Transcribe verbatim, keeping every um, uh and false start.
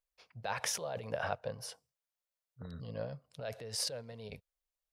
backsliding that happens. Mm. You know, like there's so many